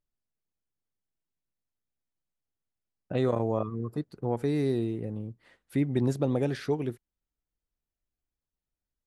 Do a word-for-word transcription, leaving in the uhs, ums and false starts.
ايوه، هو هو في هو في يعني في بالنسبه لمجال الشغل